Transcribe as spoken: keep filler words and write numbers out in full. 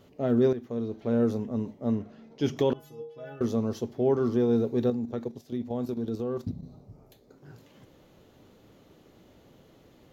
I'm really proud of the players and, and, and just gutted for the players and our supporters really that we didn't pick up the three points that we deserved.